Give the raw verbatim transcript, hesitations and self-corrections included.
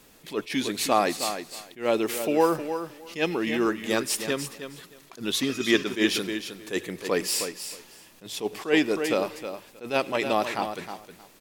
People are choosing sides. You're either for him or you're against him. And there seems to be a division taking place. And so pray that uh, that, that might not happen.